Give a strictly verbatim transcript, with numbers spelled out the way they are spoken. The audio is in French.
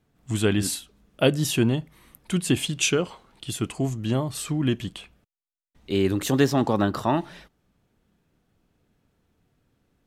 vous allez additionner toutes ces features qui se trouvent bien sous l'Epic. Et donc si on descend encore d'un cran,